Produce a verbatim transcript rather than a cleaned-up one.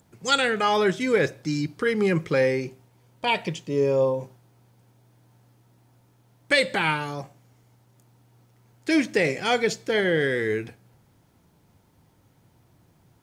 one hundred dollars U S D, premium play, package deal, PayPal, Tuesday, August third.